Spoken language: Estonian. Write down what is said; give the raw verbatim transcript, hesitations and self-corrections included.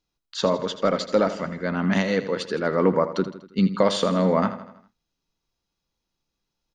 saabus pärast telefonikõne mehe e-postile aga lubatud inkassonõue.